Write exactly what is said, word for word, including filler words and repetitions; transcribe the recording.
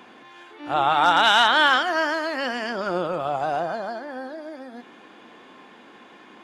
ಆ